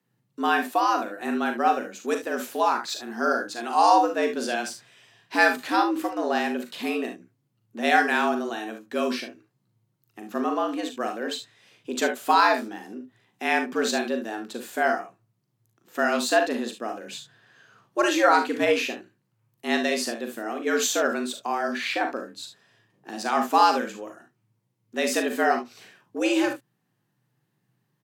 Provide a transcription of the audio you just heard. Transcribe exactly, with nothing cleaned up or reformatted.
My father and my brothers, with their flocks and herds and all that they possess, have come from the land of Canaan. They are now in the land of Goshen. And from among his brothers he took five men and presented them to Pharaoh. Pharaoh said to his brothers, "What is your occupation?" And they said to Pharaoh, "Your servants are shepherds, as our fathers were." They said to Pharaoh, "We have